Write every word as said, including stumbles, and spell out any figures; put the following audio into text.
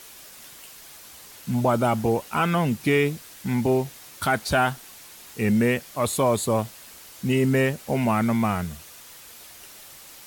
Mgbada bụ anụ nke mbụ kacha eme ọsọ ọsọ n'ime ụmụ anụmanụ.